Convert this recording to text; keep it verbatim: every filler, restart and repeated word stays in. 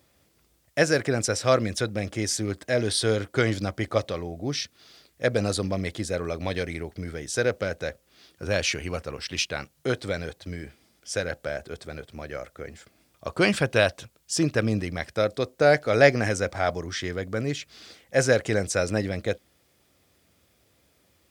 ezerkilencszázharmincötben készült először könyvnapi katalógus, ebben azonban még kizárólag magyar írók művei szerepeltek. Az első hivatalos listán ötvenöt mű szerepelt, ötvenöt magyar könyv. A könyvhetet szinte mindig megtartották, a legnehezebb háborús években is. ezerkilencszáznegyvenkettő